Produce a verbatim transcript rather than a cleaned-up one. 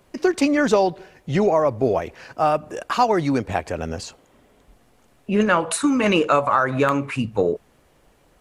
thirteen years old, you are a boy. Uh, how are you impacted on this? You know, too many of our young people